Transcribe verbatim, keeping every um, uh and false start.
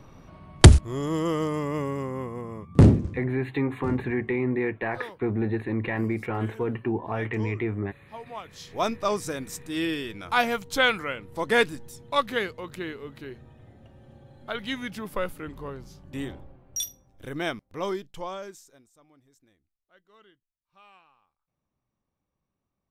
Existing funds retain their tax privileges and can be transferred to alternative methods. How much? One thousand steen. I have ten rand. Forget it. Okay, okay, okay. I'll give you two five rand coins. Deal. Remember, blow it twice and summon his name. I got it. Ha!